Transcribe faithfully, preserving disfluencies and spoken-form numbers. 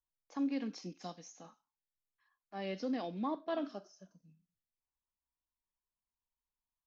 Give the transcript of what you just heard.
참기름 진짜 비싸. 나 예전에 엄마 아빠랑 같이 살거든.